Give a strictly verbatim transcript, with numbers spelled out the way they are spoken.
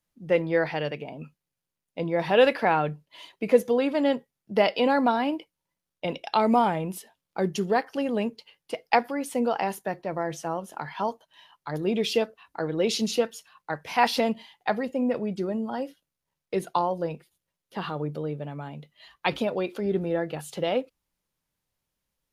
then you're ahead of the game and you're ahead of the crowd, because believe in it, that in our mind and our minds are directly linked to every single aspect of ourselves, our health, our leadership, our relationships, our passion, everything that we do in life is all linked to how we believe in our mind. I can't wait for you to meet our guest today.